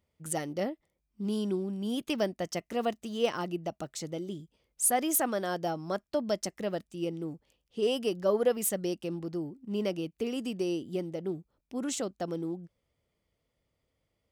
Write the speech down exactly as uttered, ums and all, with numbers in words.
ಕ್ಸಾಂಡರ್, ನೀನು ನೀತಿವಂತ ಚಕ್ರವರ್ತಿಯೇ ಆಗಿದ್ದ ಪಕ್ಷದಲ್ಲಿ ಸರಿಸಮನಾದ ಮತ್ತೊಬ್ಬ ಚಕ್ರವರ್ತಿಯನ್ನು ಹೇಗೆ ಗೌರವಿಸಬೇಕೆಂಬುದು ನಿನಗೆ ತಿಳಿದಿದೆ ಎಂದನು ಪುರುಷೋತ್ತಮನು